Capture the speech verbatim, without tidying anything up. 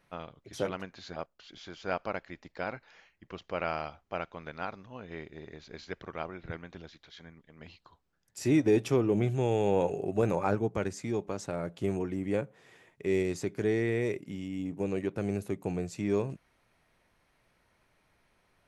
ah, que Exacto. solamente se da, se, se da para criticar y pues para, para condenar, ¿no? Eh, eh, es, es deplorable realmente la situación en, en México. Sí, de hecho, lo mismo, o bueno, algo parecido pasa aquí en Bolivia. Eh, se cree, y bueno, yo también estoy convencido